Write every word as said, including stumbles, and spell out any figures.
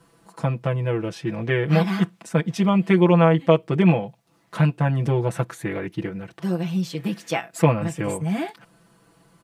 簡単になるらしいので、もうその一番手頃な iPad でも簡単に動画作成ができるようになると。動画編集できちゃう。そうなんですよ。わけですね。